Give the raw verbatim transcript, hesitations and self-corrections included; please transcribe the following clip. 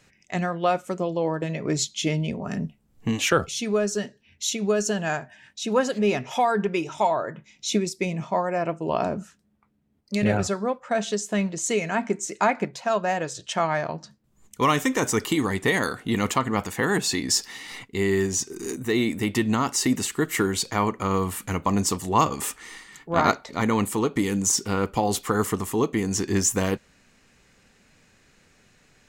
and her love for the Lord, and it was genuine. Sure. She wasn't, she wasn't a, she wasn't being hard to be hard. She was being hard out of love. You know, yeah. It was a real precious thing to see. And I could see, I could tell that as a child. Well, I think that's the key right there. You know, talking about the Pharisees, is they they did not see the scriptures out of an abundance of love. Right. Uh, I know in Philippians, uh, Paul's prayer for the Philippians is that